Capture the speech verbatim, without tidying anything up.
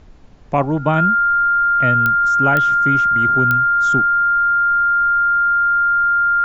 paru bun, and sliced fish bee hoon soup.